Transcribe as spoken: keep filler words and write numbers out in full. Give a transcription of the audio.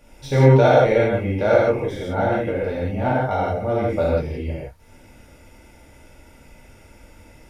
Ceuta era militar profesional y pertenecía a la rama de infantería.